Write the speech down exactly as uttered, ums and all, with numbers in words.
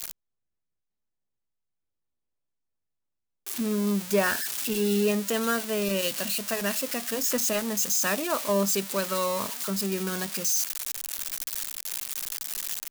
Mm, ya. Y en tema de tarjeta gráfica, ¿crees que sea necesario o si puedo conseguirme una que es?